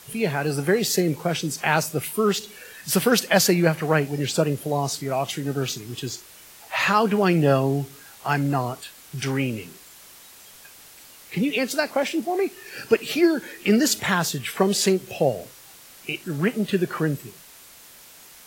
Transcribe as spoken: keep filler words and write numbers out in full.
Sophia had is the very same questions asked the first, it's the first essay you have to write when you're studying philosophy at Oxford University, which is, how do I know I'm not dreaming? Can you answer that question for me? But here, in this passage from Saint Paul, it, written to the Corinthians,